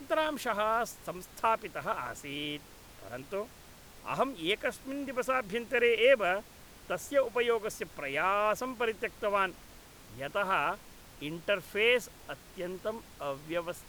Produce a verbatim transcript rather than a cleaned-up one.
यन्त्रांशः संस्थापितः आसीत्, परन्तु अहम् एकस्मिन् दिवसाभ्यन्तरे एव तस्य उपयोगस्य प्रयासं परित्यक्तवान्, यतः इण्टर्फेस् अत्यन्तम् अव्यवस्थितम्